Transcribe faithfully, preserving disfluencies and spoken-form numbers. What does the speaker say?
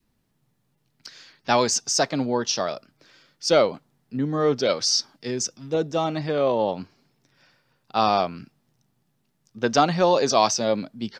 That was second ward Charlotte. So, numero dos is the Dunhill. Um, the Dunhill is awesome because